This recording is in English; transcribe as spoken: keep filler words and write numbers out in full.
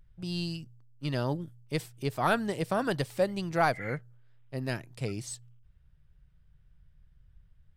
be, you know, if if I'm the, if I'm a defending driver in that case,